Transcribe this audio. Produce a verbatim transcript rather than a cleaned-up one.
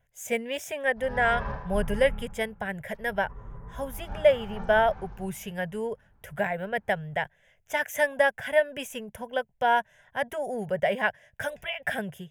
ꯁꯤꯟꯃꯤꯁꯤꯡ ꯑꯗꯨꯅ modular kitchen ꯄꯥꯟꯈꯠꯅꯕ ꯍꯧꯖꯤꯛ ꯂꯩꯔꯤꯕ ꯎꯄꯨꯁꯤꯡ ꯑꯗꯨ ꯊꯨꯒꯥꯏꯕ ꯃꯇꯝꯗ ꯆꯥꯛꯁꯪꯗ ꯈꯔꯝꯕꯤꯁꯤꯡ ꯊꯣꯛꯂꯛꯄ ꯑꯗꯨ ꯎꯕꯗ ꯑꯩꯍꯥꯛ ꯈꯪꯄ꯭ꯔꯦꯛ ꯈꯪꯈꯤ ꯫